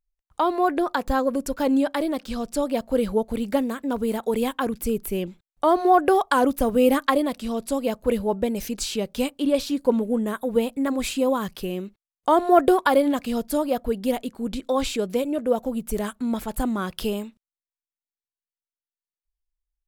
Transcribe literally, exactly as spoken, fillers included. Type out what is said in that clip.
O mundu ataguthutukanio ari na kihoto gia kurihwo kuringana na wira uria arutite. O mundu aruta wira ari na kihoto gia kurihwo benefits ciake iria cikumuguna we na mucie wake. O mundu ari na kihoto gia kuingira ikundi o ciothe ni undu wa kugitira mabata make.